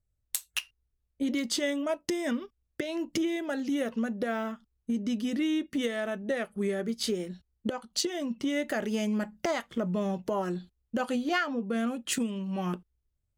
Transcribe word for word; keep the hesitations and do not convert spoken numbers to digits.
Idye ceng matin piny tye malyet mada i digiri pyeraadek wiye abicel dok ceng tye ka ryeny matek labongo pol dok yamo bene ocung mot.